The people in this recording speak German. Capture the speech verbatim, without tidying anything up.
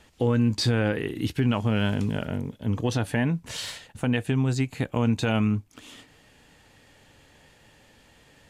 Und äh, ich bin auch ein, ein, ein großer Fan von der Filmmusik. Und ähm,